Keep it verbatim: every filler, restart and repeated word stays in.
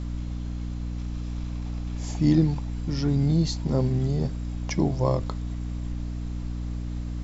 фильм женись на мне чувак